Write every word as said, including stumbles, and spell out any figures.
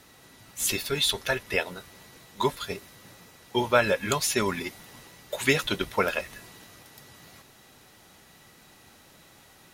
Ses feuilles sont alternes, gaufrées, ovales-lancéolées, couvertes de poils raides.